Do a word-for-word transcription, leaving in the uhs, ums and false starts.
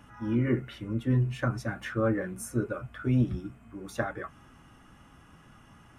一日平均上下车人次的推移如下表。